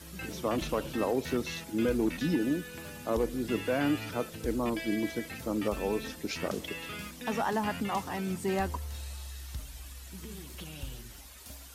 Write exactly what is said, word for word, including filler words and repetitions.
Es waren zwar Klauses Melodien, aber diese Band hat immer die Musik dann daraus gestaltet. Also alle hatten auch einen sehr